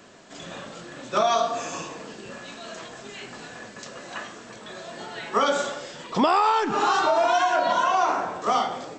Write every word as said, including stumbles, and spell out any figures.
Stop. Bruce. Come on. Come on. Rock.